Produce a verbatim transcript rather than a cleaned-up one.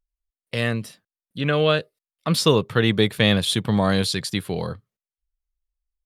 And you know what? I'm still a pretty big fan of Super Mario sixty-four.